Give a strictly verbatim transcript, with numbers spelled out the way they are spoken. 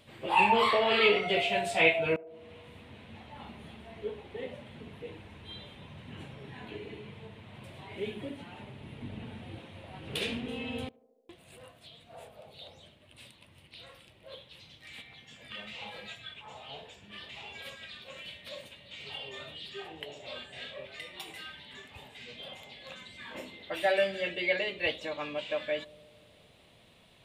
Pneumococcal injection site were pagkalun yung bigala diretso kan mo to